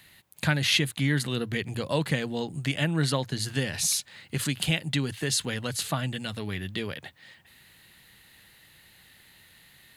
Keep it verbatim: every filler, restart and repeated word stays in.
kind of shift gears a little bit and go, okay, well, the end result is this. If we can't do it this way, let's find another way to do it.